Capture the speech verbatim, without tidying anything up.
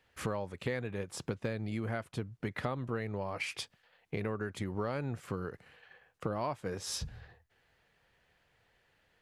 for all the candidates, but then you have to become brainwashed in order to run for for office.